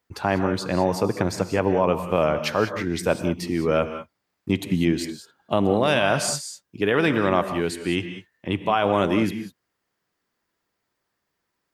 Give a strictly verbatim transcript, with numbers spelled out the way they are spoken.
timers and all this other kind of stuff, you have a lot of uh, chargers that need to uh, need to be used. Unless you get everything to run off U S B and you buy one of these